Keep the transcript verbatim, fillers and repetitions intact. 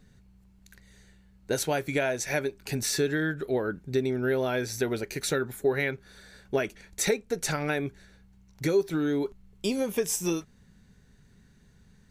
That's why if you guys haven't considered or didn't even realize there was a Kickstarter beforehand, like, take the time, go through, even if it's the